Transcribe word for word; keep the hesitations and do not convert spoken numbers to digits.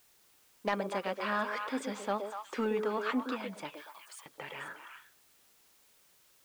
남은 자가 다 흩어져서 둘도 함께한 자가 없었더라.